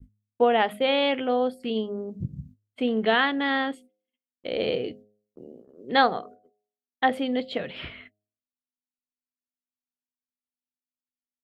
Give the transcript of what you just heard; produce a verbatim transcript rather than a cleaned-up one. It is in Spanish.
por hacerlo, sin sin ganas, eh, no, así no es chévere.